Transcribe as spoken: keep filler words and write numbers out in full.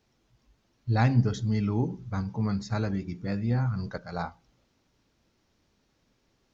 L'any dos mil u vam començar la Viquipèdia en català.